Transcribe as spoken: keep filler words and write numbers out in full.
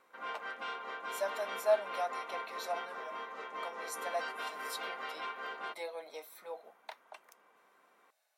Certaines salles ont gardé quelques ornements, comme des stalagmites sculptés ou des reliefs floraux.